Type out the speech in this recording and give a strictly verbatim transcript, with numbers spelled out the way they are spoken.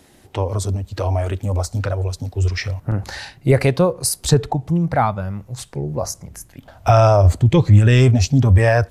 to rozhodnutí toho majoritního vlastníka nebo vlastníků zrušil. Hmm. Jak je to s předkupním právem u spoluvlastnictví? V tuto chvíli, v dnešní době,